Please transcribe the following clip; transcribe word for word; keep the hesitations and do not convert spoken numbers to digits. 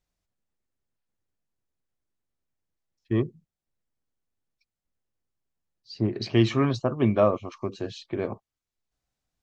Sí, sí, es que ahí suelen estar blindados los coches, creo.